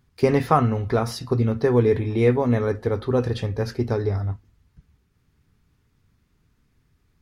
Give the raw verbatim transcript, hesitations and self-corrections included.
che ne fanno un classico di notevole rilievo nella letteratura trecentesca italiana.